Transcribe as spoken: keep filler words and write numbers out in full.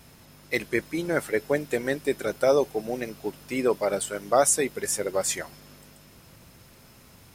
El pepino es frecuentemente tratado como un encurtido para su envase y preservación.